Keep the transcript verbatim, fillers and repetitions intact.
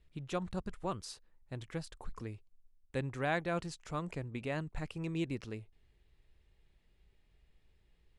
He jumped up at once and dressed quickly, then dragged out his trunk and began packing immediately.